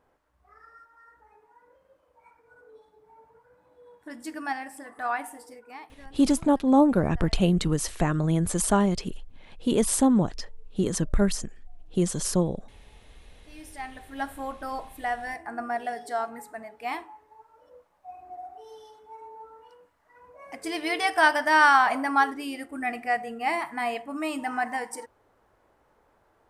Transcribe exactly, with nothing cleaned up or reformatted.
He does not longer appertain to his family and society. He is somewhat. He is a person. He is a soul. T V stand la full photo, flower and marla vechi organize பண்ணிருக்கேன். Actually வீடியோக்காக தான் இந்த மாதிரி இருக்குன்னு நினைக்காதீங்க. நான் எப்பவுமே இந்த மாதிரி தான் வச்சிருக்கேன்.